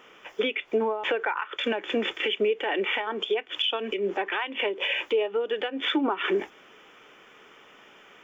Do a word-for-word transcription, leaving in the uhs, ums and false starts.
liegt nur ca. achthundertfünfzig Meter entfernt, jetzt schon in Bergrheinfeld. Der würde dann zumachen.